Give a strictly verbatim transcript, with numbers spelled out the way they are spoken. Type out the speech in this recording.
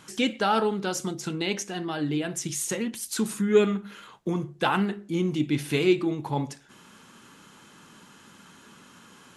Es geht darum, dass man zunächst einmal lernt, sich selbst zu führen und dann in die Befähigung kommt,